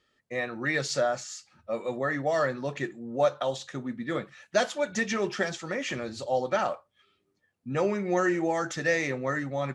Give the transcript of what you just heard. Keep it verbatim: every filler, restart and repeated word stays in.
and reassess of, of where you are and look at what else could we be doing. That's what digital transformation is all about. Knowing where you are today and where you want to